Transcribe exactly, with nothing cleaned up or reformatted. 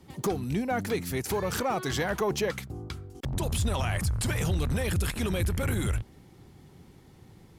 Kom nu naar QuickFit voor een gratis airco-check. Topsnelheid tweehonderdnegentig kilometer per uur.